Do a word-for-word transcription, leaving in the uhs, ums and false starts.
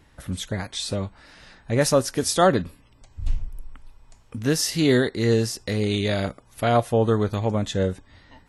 from scratch. So I guess let's get started. This here is a uh, file folder with a whole bunch of